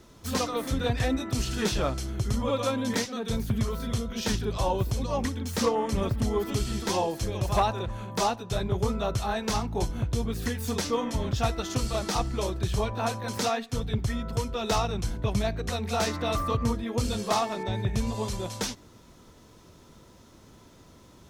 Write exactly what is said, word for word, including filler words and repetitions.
Locker für dein Ende, du Stricher. Über deinen Gegner denkst du die lustige Geschichte aus. Und auch mit dem Flow hast du es richtig drauf. Warte, warte, deine Runde hat ein Manko. Du bist viel zu dumm und scheiterst schon beim Upload. Ich wollte halt ganz leicht nur den Beat runterladen, doch merke dann gleich, dass dort nur die Runden waren. Deine Hinrunde